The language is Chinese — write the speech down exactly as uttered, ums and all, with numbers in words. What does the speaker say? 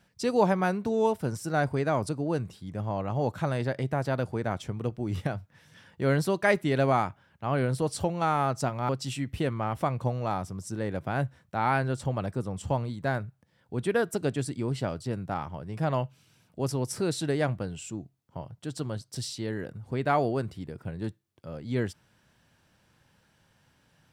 结果还蛮多粉丝来回答我这个问题的哈，然后我看了一下，哎，大家的回答全部都不一样。有人说该跌了吧，然后有人说冲啊涨啊，继续骗吗？放空啦什么之类的，反正答案就充满了各种创意。但我觉得这个就是由小见大哈。你看哦，我所测试的样本数，哈，就这么这些人回答我问题的，可能就呃一二。